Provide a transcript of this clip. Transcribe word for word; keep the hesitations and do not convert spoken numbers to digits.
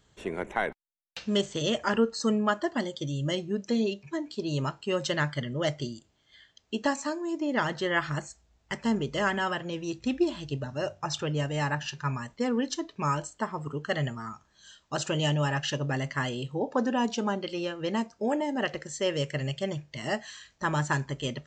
මෙසේ අරුත්සුන් මත පළ කිරීම යුද්ධය ඉක්මන් කිරීමක් යෝජනා කරනු ඇති. ඉතා සංවේදී රාජ්‍ය රහස් ඇතැම් විට අනාවරණය වී තිබිය හැකි බව ඔස්ට්‍රේලියාවේ ආරක්ෂක අමාත්‍ය රිචඩ් මාල්ස් තහවුරු කරනවා. ඔස්ට්‍රේලියානු ආරක්ෂක බලකායේ හෝ පොදු රාජ්‍ය මණ්ඩලය වෙනත් ඕනෑම රටක සේවය කරන කෙනෙක්ට තමා සන්තකයට